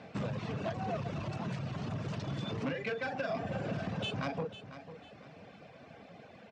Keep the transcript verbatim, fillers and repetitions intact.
Mereka kata apa?